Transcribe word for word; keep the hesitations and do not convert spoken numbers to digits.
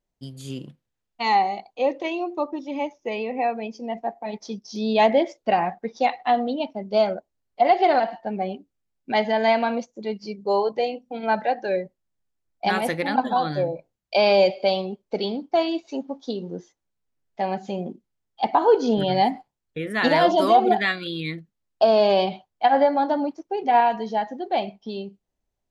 De... É, eu tenho um pouco de receio realmente nessa parte de adestrar, porque a, a minha cadela, ela é vira-lata também, mas ela é uma mistura de Golden com Labrador. É mais Nossa, que um grandona. Labrador. É, tem trinta e cinco quilos. Então, assim, é parrudinha, Nossa, né? E pesada, é ela o já dobro dema- da minha. é, ela demanda muito cuidado já, tudo bem, que